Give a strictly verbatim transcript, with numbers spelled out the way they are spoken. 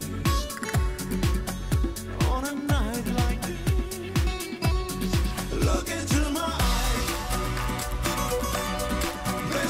on a night like this. Look into my eyes.